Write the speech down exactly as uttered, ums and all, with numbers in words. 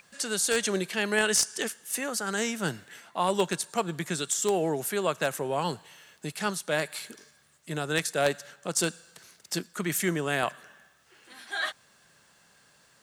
To the surgeon when he came around, it's, it feels uneven. Oh, look, it's probably because it's sore or will feel like that for a while. And he comes back, you know, the next day, it's a, it could be a few mil out.